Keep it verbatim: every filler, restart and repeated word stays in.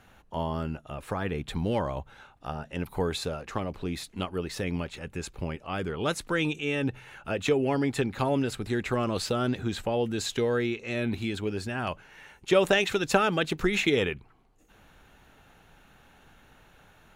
on uh, Friday, tomorrow. Uh, and, of course, uh, Toronto Police not really saying much at this point either. Let's bring in uh, Joe Warmington, columnist with your Toronto Sun, who's followed this story, and he is with us now. Joe, thanks for the time. Much appreciated.